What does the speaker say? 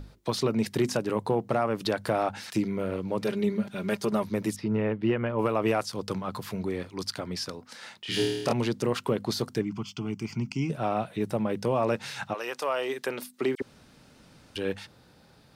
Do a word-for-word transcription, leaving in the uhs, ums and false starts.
posledných tridsať rokov práve vďaka tým moderným metodám v medicíne vieme oveľa viac o tom, ako funguje ľudská myseľ. Čiže tam už je trošku aj kúsok tej výpočtovej techniky a je tam aj to, ale, ale je to aj ten vplyv, že